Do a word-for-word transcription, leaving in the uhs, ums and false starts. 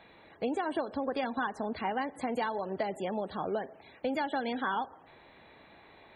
林教授通过电话从台湾参加我们的节目讨论。林教授您好。